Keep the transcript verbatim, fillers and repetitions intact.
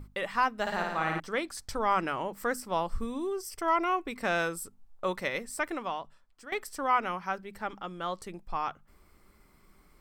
it had the headline, Drake's Toronto. First of all, who's Toronto? Because, okay. Second of all, Drake's Toronto has become a melting pot